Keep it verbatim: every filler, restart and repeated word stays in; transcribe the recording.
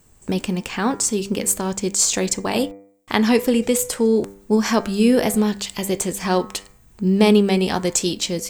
make an account so you can get started straight away. And hopefully this tool will help you as much as it has helped many, many other teachers